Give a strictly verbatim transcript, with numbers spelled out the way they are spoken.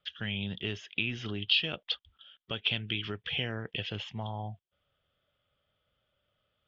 screen is easily chipped, but can be repaired if it's small.